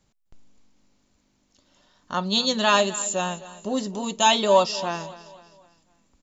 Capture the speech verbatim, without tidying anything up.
а мне не нравится пусть будет алеша